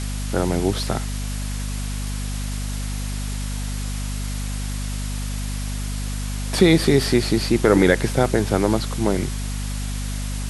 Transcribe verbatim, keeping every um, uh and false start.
pero me gusta. Sí, sí, sí, sí, sí, pero mira que estaba pensando más como en,